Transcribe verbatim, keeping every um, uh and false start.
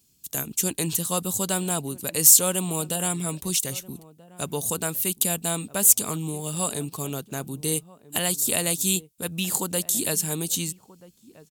چون انتخاب خودم نبود و اصرار مادرم هم پشتش بود و با خودم فکر کردم بس که آن موقع ها امکانات نبوده، الکی الکی و بی خودکی از همه چیز